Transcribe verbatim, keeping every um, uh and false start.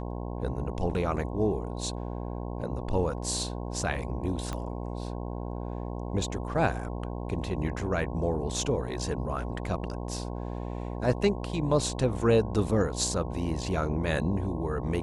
and the Napoleonic Wars, and the poets sang new songs. Mister Crabbe continued to write moral stories in rhymed couplets. I think he must have read the verse of these young men who were making